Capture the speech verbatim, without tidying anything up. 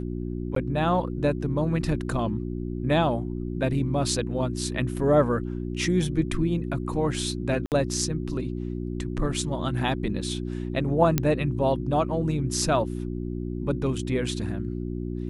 But now that the moment had come, now that he must at once and forever choose between a course that led simply to personal unhappiness and one that involved not only himself, but those dearest to him,